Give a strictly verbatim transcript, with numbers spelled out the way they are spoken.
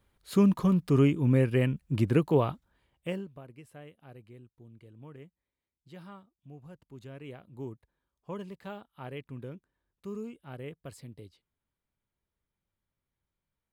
ᱥᱩᱱ ᱠᱷᱚᱱ ᱛᱩᱨᱩᱭ ᱩᱢᱮᱨ ᱨᱮᱱ ᱜᱤᱫᱽᱨᱟᱹ ᱠᱚᱣᱟᱜ ᱮᱞ ᱵᱟᱨᱜᱮᱥᱟᱭ ᱟᱨᱮᱜᱮᱞ ᱯᱩᱱ ᱜᱮᱞ ᱢᱚᱲᱮ, ᱡᱟᱦᱟᱸ ᱢᱩᱵᱷᱟᱛᱯᱩᱡᱟ ᱨᱮᱭᱟᱜ ᱜᱩᱴ ᱦᱚᱲᱞᱮᱠᱷᱟ ᱟᱨᱮ ᱴᱩᱰᱟᱹᱜ ᱛᱩᱨᱩᱭ ᱟᱨᱮ ᱯᱟᱨᱥᱮᱱᱴᱮᱡᱽ ᱾